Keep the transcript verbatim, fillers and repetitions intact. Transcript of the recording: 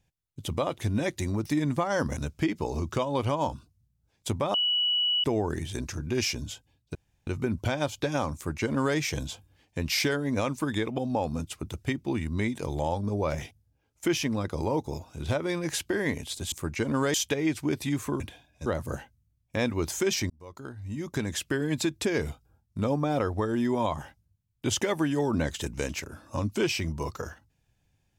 It's about connecting with the environment and people who call it home. It's about stories and traditions that have been passed down for generations and sharing unforgettable moments with the people you meet along the way. Fishing like a local is having an experience that for generations stays with you forever. And with Fishing Booker, you can experience it too, no matter where you are. Discover your next adventure on Fishing Booker.